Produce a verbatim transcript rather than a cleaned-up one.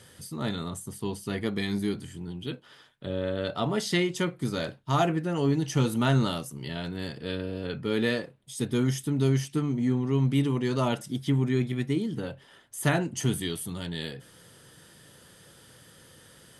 Aynen, aslında Souls-like'a benziyor düşününce. Ee, ama şey çok güzel. Harbiden oyunu çözmen lazım. Yani e, böyle işte dövüştüm dövüştüm yumruğum bir vuruyor da artık iki vuruyor gibi değil de sen çözüyorsun hani.